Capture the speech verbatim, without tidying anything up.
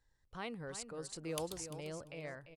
Pinehurst goes to the oldest male heir.